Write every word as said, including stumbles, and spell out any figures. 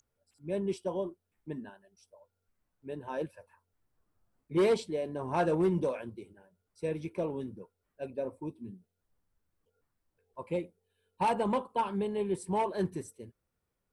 من نشتغل؟ من هنا نشتغل من هاي الفتحه. ليش؟ لانه هذا ويندو عندي هنا، سيرجيكال ويندو اقدر افوت منه. اوكي، هذا مقطع من السمول انتستين.